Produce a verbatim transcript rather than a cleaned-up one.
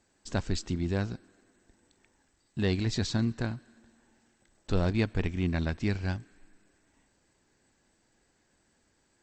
esta festividad, la Iglesia Santa todavía peregrina en la tierra